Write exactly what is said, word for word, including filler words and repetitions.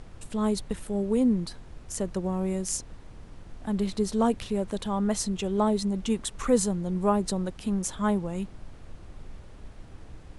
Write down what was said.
flies before wind, said the warriors, and it is likelier that our messenger lies in the Duke's prison than rides on the King's highway.